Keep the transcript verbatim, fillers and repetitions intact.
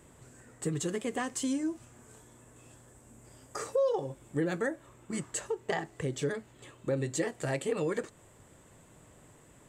Did Matilda get that to you? Cool! Remember, we took that picture when Magenta came over to